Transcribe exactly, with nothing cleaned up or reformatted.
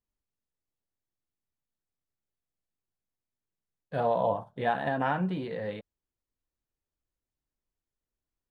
اه اه يعني انا عندي